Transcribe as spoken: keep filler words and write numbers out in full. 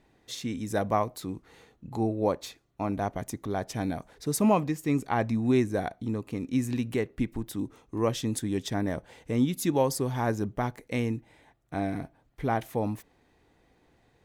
she is about to go watch on that particular channel. So some of these things are the ways that, you know, can easily get people to rush into your channel. And YouTube also has a back end uh, platform